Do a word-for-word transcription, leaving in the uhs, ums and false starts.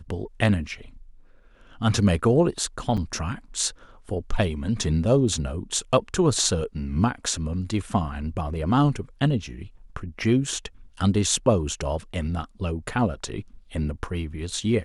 renewable energy, and to make all its contracts for payment in those notes up to a certain maximum defined by the amount of energy produced and disposed of in that locality in the previous year.